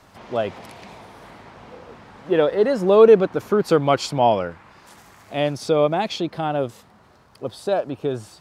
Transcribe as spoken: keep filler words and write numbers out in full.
like, you know, it is loaded, but the fruits are much smaller. And so I'm actually kind of upset because